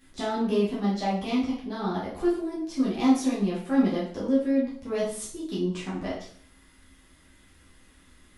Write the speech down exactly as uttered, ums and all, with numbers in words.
John gave him a gigantic nod, equivalent to an answer in the affirmative delivered through a speaking trumpet.